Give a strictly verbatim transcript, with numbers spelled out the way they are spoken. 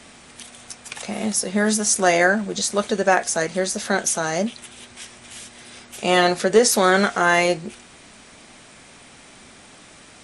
Okay, so here's this layer. We just looked at the back side. Here's the front side. And for this one, I